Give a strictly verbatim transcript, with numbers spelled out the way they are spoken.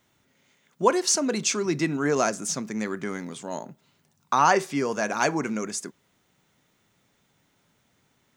What if somebody truly didn't realize that something they were doing was wrong? I feel that I would have noticed it